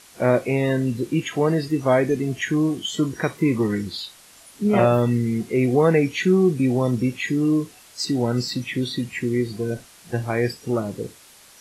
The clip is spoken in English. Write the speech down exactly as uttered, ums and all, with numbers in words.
uh, and each one is divided in two subcategories. Yes. Um, A one, A two, B one, B two, C one, C two. C two is the, the highest level.